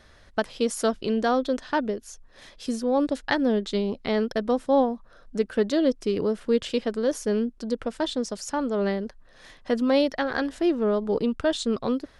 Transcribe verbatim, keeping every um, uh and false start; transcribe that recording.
but his self-indulgent habits, his want of energy, and, above all, the credulity with which he had listened to the professions of Sunderland, had made an unfavourable impression on the